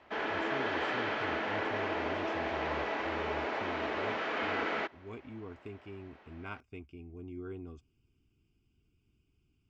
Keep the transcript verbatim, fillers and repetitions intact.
I'm sure there's some kind of internal dimensions there, um, to what you what you are thinking and not thinking when you are in those